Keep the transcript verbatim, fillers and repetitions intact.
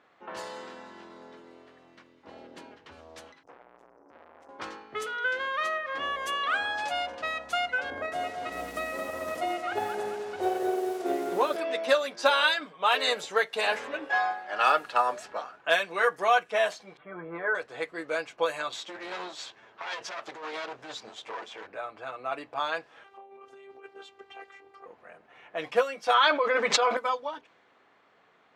Welcome to Killing Time. My name's Rick Cashman. And I'm Tom Spahn. And we're broadcasting to you here at the Hickory Bench Playhouse Studios. Hi, it's out the going out of business stores here in downtown Knotty Pine, home of the Witness Protection Program. And Killing Time, we're going to be talking about what?